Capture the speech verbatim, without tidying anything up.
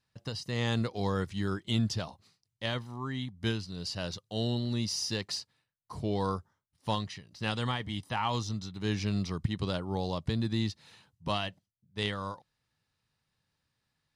at the stand or if you're Intel, every business has only six core functions. Now, there might be thousands of divisions or people that roll up into these, but they are